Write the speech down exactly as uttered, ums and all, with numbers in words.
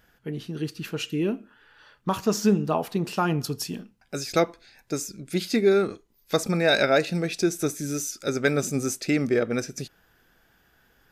wenn ich ihn richtig verstehe. Macht das Sinn, da auf den Kleinen zu zielen? Also ich glaube, das Wichtige, was man ja erreichen möchte, ist, dass dieses, also wenn das ein System wäre, wenn das jetzt nicht